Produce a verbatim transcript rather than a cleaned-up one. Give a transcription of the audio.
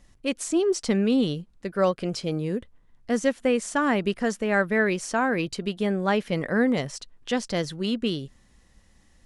"It seems to me," the girl continued, "as if they sigh because they are very sorry to begin life in earnest, just as we be."